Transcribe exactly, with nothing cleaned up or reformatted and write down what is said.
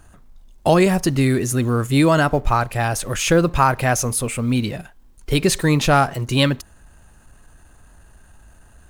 All you have to do is leave a review on Apple Podcasts or share the podcast on social media. Take a screenshot and D M it